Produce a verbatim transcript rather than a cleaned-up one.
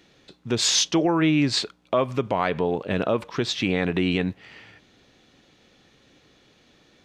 the stories of the Bible and of Christianity, and